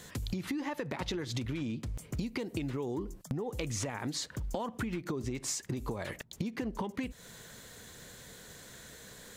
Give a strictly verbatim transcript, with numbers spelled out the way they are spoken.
If you have a bachelor's degree, you can enroll, no exams or prerequisites required. You can complete